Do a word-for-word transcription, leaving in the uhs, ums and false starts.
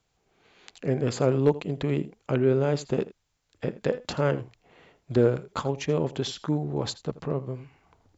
And as I look into it, I realized that at that time, the culture of the school was the problem.